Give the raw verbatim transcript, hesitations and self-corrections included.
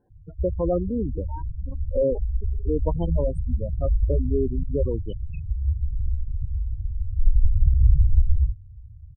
Hatta falan değil de e, e, bahar havasıyla hatta böyle rüzgar olacak.